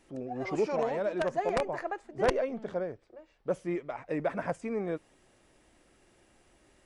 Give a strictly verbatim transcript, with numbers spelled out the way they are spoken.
وشروط معينه اللي بتتطلبها زي اي انتخابات، بس يبقى احنا حاسين ان